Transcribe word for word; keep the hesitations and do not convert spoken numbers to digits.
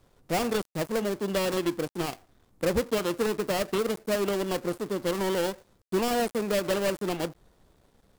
కాంగ్రెస్ సఫలమవుతుందా అనేది ప్రశ్న. ప్రభుత్వ వ్యతిరేకత తీవ్ర స్థాయిలో ఉన్న ప్రస్తుత తరుణంలో సునాయాసంగా గెలవాల్సిన